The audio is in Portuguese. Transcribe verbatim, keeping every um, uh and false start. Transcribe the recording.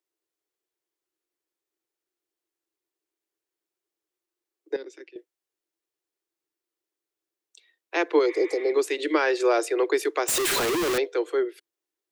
Não, isso aqui. É, pô, eu, eu também gostei demais de lá, assim, eu não conheci o Pacífico ainda, né, então foi